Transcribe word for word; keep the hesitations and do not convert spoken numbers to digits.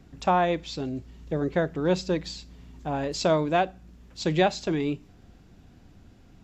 types and different characteristics. Uh, so that suggests to me